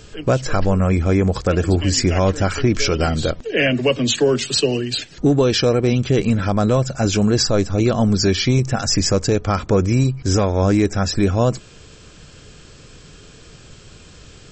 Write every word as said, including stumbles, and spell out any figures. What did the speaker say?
و توانایی‌های مختلف حوثی‌ها تخریب شدند. او با اشاره به اینکه این حملات از جمله سایت‌های آموزشی، تأسیسات پهپادی، زاغه‌های تسلیحات